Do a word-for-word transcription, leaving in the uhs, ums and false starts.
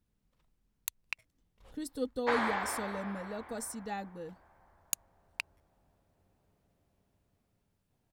Kristotɔwo yia sɔleme le kɔsiɖagbe.